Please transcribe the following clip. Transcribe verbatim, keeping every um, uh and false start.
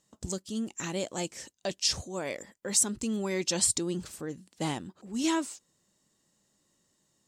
looking at it like a chore or something we're just doing for them. We have